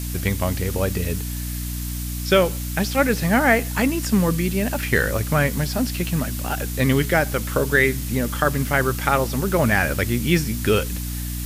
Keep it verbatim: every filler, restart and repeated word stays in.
the ping pong table, I did. So I started saying, all right, I need some more B D N F here. Like my, my son's kicking my butt. And we've got the pro grade, you know, carbon fiber paddles, and we're going at it. Like he's good.